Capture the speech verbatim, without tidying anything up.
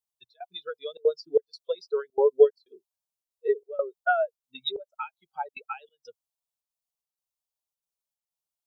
the Japanese were the only ones who were displaced during World War Two. It, well, uh, the U S occupied the islands of